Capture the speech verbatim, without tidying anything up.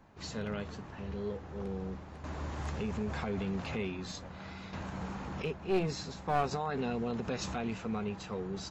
accelerator pedal or even coding keys. It is, as far as I know, one of the best value for money tools.